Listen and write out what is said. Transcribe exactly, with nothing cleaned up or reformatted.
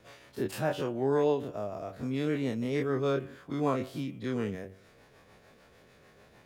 to touch a world, a community, a neighborhood, we want to keep doing it.